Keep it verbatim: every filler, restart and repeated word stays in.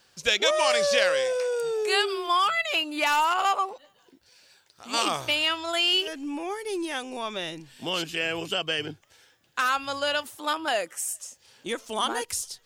Good morning, Sherry. Good morning, y'all. Hey, uh, family. Good morning, young woman. Morning, Sherry. What's up, baby? I'm a little flummoxed. You're flummoxed?